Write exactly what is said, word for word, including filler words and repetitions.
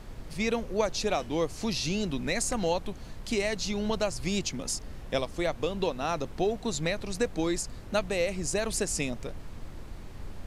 viram o atirador fugindo nessa moto que é de uma das vítimas. Ela foi abandonada poucos metros depois na B R zero sessenta.